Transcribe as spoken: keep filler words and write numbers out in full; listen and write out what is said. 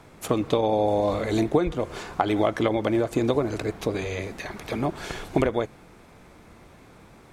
afrontó el encuentro, al igual que lo hemos venido haciendo con el resto de, de ámbitos, ¿no? Hombre, pues